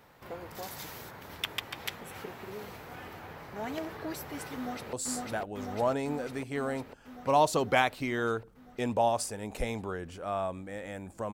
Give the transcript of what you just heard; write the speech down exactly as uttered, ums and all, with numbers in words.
That was running the hearing, but also back here in Boston, in Cambridge, um, and from